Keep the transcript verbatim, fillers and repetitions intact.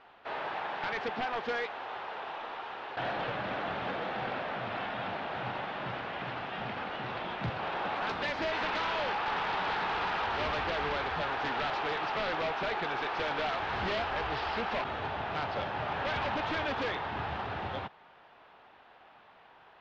And it's a penalty. And this is a goal! Well, they gave away the penalty rashly. It was very well taken, as it turned out. Yeah, it was super. Matter. Great opportunity.